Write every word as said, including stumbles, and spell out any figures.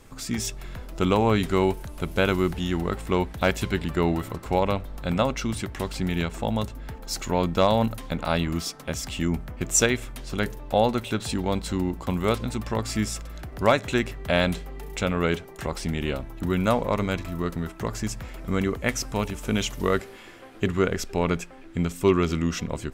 proxies. The lower you go, the better will be your workflow. I typically go with a quarter. And now choose your proxy media format, scroll down, and I use S Q. Hit save, select all the clips you want to convert into proxies, right click and generate proxy media. You will now automatically working with proxies, and when you export your finished work, it will export it in the full resolution of your